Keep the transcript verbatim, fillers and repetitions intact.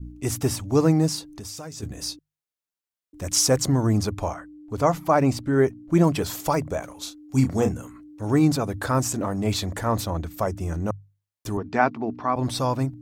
It's this willingness, decisiveness, that sets Marines apart. With our fighting spirit, we don't just fight battles, we win them. Marines are the constant our nation counts on to fight the unknown. Through adaptable problem solving,